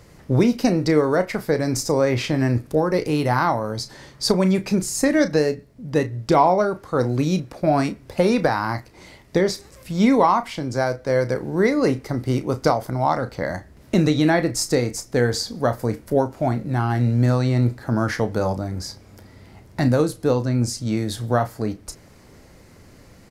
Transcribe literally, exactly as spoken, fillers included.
We can do a retrofit installation in four to eight hours. So when you consider the, the dollar per lead point payback, there's few options out there that really compete with Dolphin Water Care. In the United States, there's roughly four point nine million commercial buildings, and those buildings use roughly